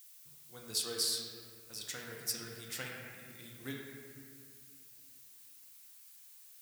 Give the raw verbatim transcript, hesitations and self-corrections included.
win this race as a trainer, considering he trained, he, he really